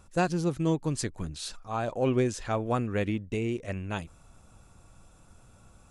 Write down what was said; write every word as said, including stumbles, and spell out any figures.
That is of no consequence. I always have one ready day and night.